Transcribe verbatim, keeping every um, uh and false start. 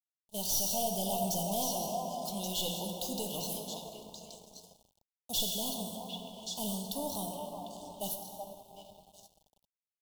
verserai des larmes amères quand le gel vaut tout dévoré. Poche de larmes, alentour,